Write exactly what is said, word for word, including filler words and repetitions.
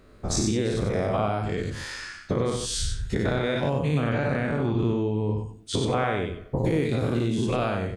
aksinya seperti apa gitu. Terus kita lihat, oh ini mereka ternyata butuh supply, oke kita kerja di supply.